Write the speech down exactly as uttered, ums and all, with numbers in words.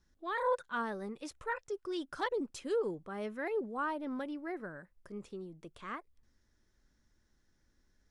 Wild Island is practically cut in two by a very wide and muddy river, continued the cat.